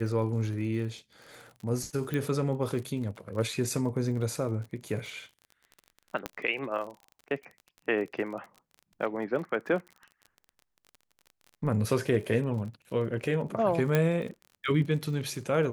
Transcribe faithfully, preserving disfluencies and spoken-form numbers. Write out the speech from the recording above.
ou alguns dias, mas eu queria fazer uma barraquinha, pá. Eu acho que ia ser uma coisa engraçada. O que é que achas? Ah, não queima? O que é que é queima? É algum evento que vai ter? Mano, não sabes o que é a queima, mano? A queima, pá, a queima é, é o evento universitário